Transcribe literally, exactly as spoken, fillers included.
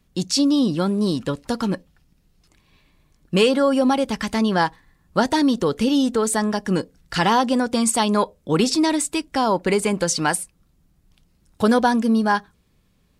いちにーよんにードットコム。メールを読まれた方には、ワタミとテリー伊藤さんが組む唐揚げの天才のオリジナルステッカーをプレゼントします。この番組は、